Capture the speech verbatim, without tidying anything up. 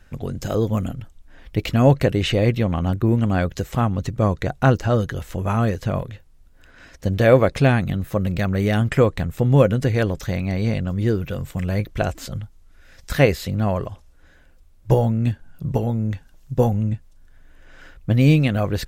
runt öronen. Det knakade i kedjorna när gungorna åkte fram och tillbaka allt högre för varje tag. Den dova klangen från den gamla järnklockan förmådde inte heller tränga igenom ljuden från lekplatsen. Tre signaler. Bong, bong, bong. Men ingen av det